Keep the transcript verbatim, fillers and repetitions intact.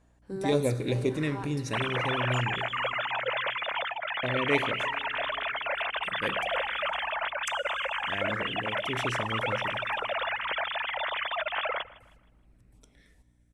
Dios, los, los que tienen pinza, no me sale el nombre. Las orejas. Perfecto. Ah, los, los tuyos son muy fáciles.